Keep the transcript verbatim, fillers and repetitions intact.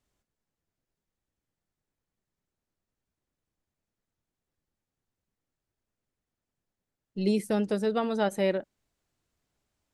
Listo, entonces vamos a hacer